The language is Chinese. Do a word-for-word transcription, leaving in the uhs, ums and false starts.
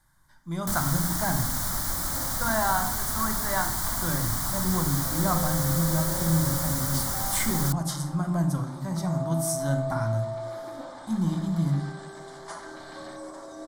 没有长跟不干。对啊，就是会这样。对，那如果你不要把你的目标定义的太明确的话，其实慢慢走，你看像很多职人打人，一年一年。